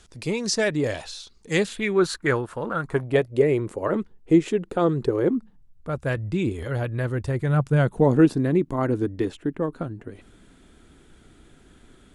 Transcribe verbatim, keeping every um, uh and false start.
The king said yes. If he was skilful and could get game for him, he should come to him, but that deer had never taken up their quarters in any part of the district or country.